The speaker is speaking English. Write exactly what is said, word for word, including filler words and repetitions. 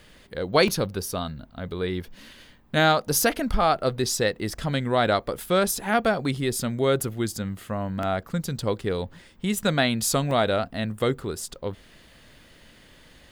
uh, Weight of the Sun, I believe. Now, the second part of this set is coming right up, but first, how about we hear some words of wisdom from uh, Clinton Tokhill. He's the main songwriter and vocalist of...